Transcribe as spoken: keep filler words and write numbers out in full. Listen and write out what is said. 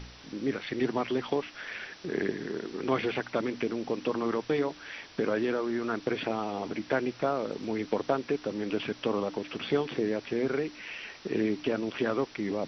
mira, sin ir más lejos, eh, no es exactamente en un contorno europeo, pero ayer ha habido una empresa británica muy importante, también del sector de la construcción, C H R, eh, que ha anunciado que iba